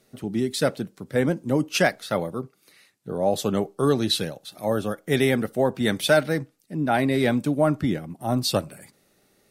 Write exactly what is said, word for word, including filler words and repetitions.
will be accepted for payment. No checks, however. There are also no early sales. Hours are eight a.m. to four p.m. Saturday and nine a.m. to one p.m. on Sunday.